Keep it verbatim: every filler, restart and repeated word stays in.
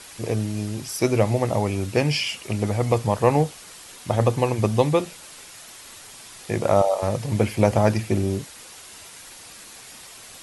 الصدر عموما او البنش اللي بحب اتمرنه، بحب اتمرن بالدمبل. يبقى دمبل فلات عادي في